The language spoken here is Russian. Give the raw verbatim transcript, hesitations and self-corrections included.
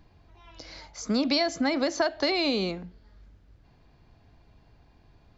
с небесной высоты